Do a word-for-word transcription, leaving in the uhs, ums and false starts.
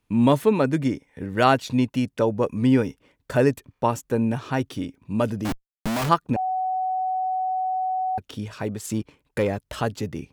ꯃꯐꯝ ꯑꯗꯨꯒꯤ ꯔꯥꯖꯅꯤꯇꯤ ꯇꯧꯕ ꯃꯤꯑꯣꯏ ꯈꯥꯂꯤꯗ ꯄꯥꯁꯇꯟꯅ ꯍꯥꯏꯈꯤ ꯃꯗꯨꯗꯤ ꯃꯍꯥꯛꯅ ꯍꯥꯏꯕꯁꯤ ꯀꯌꯥ ꯊꯥꯖꯗꯦ꯫